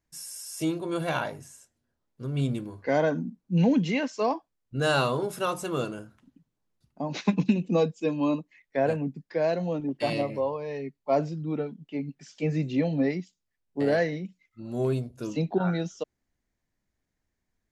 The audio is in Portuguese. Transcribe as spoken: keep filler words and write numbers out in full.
cinco mil reais, no mínimo. Cara, num dia só, Não, um final de semana. no final de semana, cara, é É, muito caro, mano. E o é, carnaval é quase dura que- uns quinze dias, um mês, por é aí. muito. Cinco mil só.